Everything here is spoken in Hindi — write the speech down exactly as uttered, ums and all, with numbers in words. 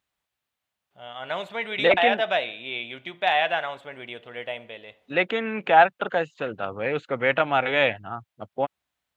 अनाउंसमेंट वीडियो आया था भाई, ये यूट्यूब पे आया था अनाउंसमेंट वीडियो थोड़े टाइम पहले। लेकिन कैरेक्टर कैसे चलता है भाई, उसका बेटा मर गया है ना, अब कौन